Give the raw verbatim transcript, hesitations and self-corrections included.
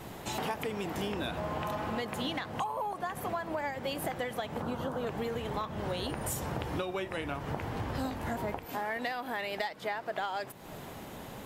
Cafe Medina. Medina. Oh, that's the one where they said there's like usually a really long wait. No wait right now. Oh, perfect. I don't know, honey. That Japa dog.